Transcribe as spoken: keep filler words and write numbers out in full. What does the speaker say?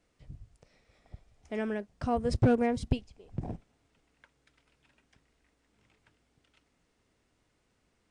And I'm going to call this program Speak to Me.